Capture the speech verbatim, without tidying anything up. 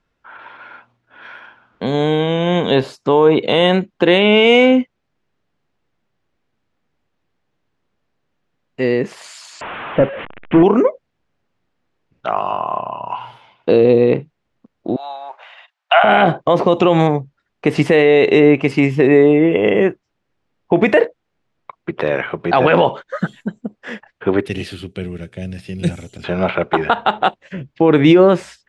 Mm, estoy entre... Es... Saturno. No. Eh, uh, ah, vamos con otro. mm, Que si se... eh, que si se... Júpiter. Júpiter, A Júpiter. huevo. Júpiter y sus super huracanes tienen la rotación más rápida. Por Dios.